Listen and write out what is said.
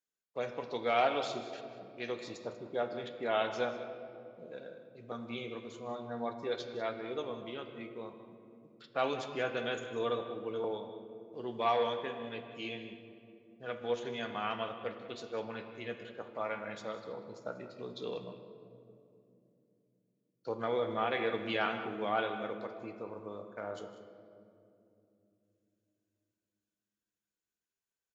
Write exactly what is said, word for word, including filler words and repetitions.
Qua in Portogallo si vedo che si sta più che altro in spiaggia, eh, i bambini proprio sono innamorati della spiaggia. Io da bambino ti dico, stavo in spiaggia mezz'ora, dopo volevo, rubavo anche monettine nella borsa di mia mamma, dappertutto cercavo monettine per scappare, ma ne so, siamo stati tutto il giorno. Tornavo dal mare che ero bianco uguale come ero partito proprio da casa.